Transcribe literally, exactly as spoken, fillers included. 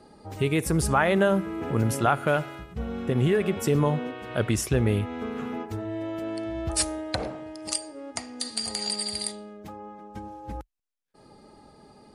Hier geht's ums Weinen und ums Lachen, denn hier gibt's immer ein bisschen mehr.